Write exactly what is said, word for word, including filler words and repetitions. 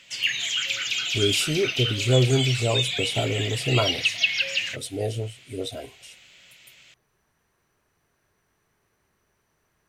I així, de dijous en dijous, passaven les setmanes, els mesos i els anys.